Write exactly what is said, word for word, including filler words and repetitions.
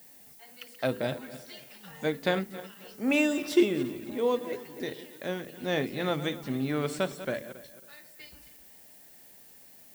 Okay. Victim? Mewtwo! You're a victim. Uh, no, you're not a victim, you're a suspect.